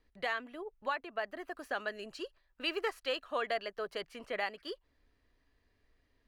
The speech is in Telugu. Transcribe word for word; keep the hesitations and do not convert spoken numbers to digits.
డ్యాంలు, వాటి భద్రతకు సంబంధించి వివిధ స్టేక్ హోల్డర్లతో చర్చించడానికి